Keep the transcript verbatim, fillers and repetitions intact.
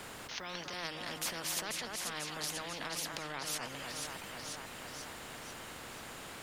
From then until such a time was known as Barasan.